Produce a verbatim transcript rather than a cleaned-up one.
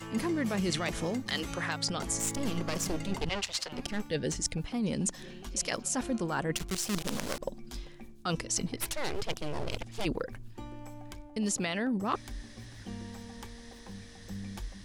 Encumbered by his rifle, and perhaps not sustained by so deep an interest in the captive as his companions, the scout suffered the latter to precede him a little, Uncas in his turn taking the lead of Heyward. In this manner, Rob